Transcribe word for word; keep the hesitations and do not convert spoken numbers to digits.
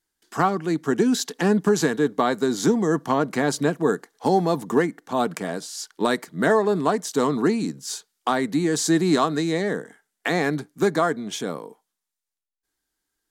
Proudly produced and presented by the Zoomer Podcast Network, home of great podcasts like Marilyn Lightstone Reads, Idea City on the Air, and The Garden Show.